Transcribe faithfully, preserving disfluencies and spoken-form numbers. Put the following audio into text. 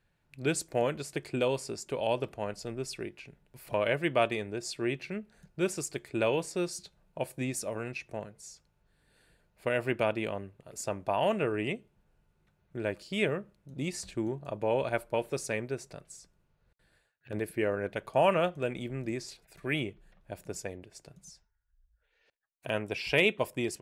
This point is the closest to all the points in this region. For everybody in this region, this is the closest of these orange points. For everybody on some boundary, like here, these two are bo- have both the same distance. And if we are at a corner, then even these three have the same distance. And the shape of these